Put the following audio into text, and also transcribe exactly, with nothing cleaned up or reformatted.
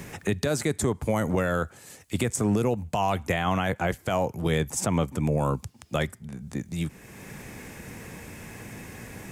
It does get to a point where it gets a little bogged down, I, I felt, with some of the more, like, the, you